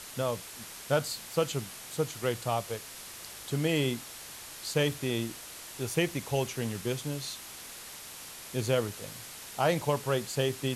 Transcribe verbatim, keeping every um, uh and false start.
No, that's such a such a great topic. To me, safety, the safety culture in your business is everything. I incorporate safety